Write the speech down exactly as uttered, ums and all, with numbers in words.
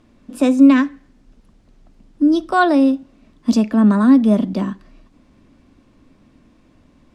Princezna? Nikoli, řekla malá Gerda.